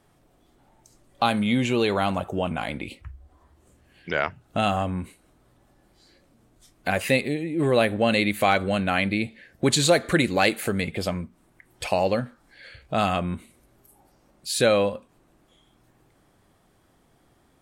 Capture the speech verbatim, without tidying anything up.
I'm usually around like one ninety. Yeah. Um, I think we were like one eighty-five, one ninety, which is like pretty light for me because I'm taller. Um, so